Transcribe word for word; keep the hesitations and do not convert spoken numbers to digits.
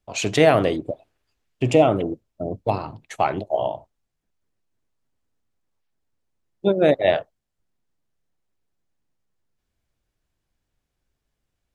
哦，是这样的一个，是这样的一个文化传统。对，